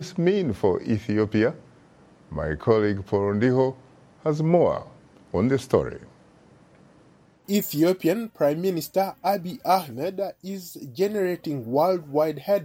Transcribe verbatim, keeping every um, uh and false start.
this mean for Ethiopia? My colleague Paul Ndiho has more on the story. Ethiopian Prime Minister Abiy Ahmed is generating worldwide headlines